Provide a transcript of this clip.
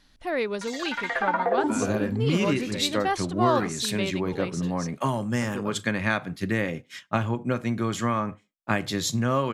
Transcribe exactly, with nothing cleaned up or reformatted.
Perry was a weak crummer once. Well, that immediately start to worry as soon as you wake up in the morning. Oh man, what's going to happen today? I hope nothing goes wrong. I just know